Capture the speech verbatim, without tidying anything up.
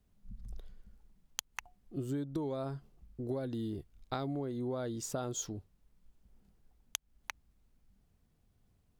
Zwe do'a gwali a muei wai sansu.